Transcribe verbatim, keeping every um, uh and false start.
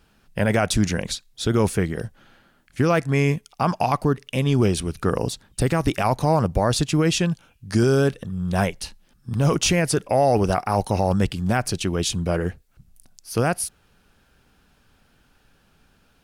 and I got two drinks. So go figure. If you're like me, I'm awkward anyways with girls. Take out the alcohol in a bar situation, good night. No chance at all without alcohol making that situation better. So that's